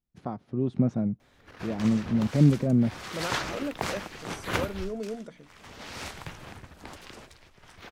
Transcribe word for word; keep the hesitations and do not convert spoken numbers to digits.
ادفع فلوس مثلا يعني من كام لكام مثلا؟ ما انا هقول لك في الاخر، بس حوار يوم يوم ده حلو.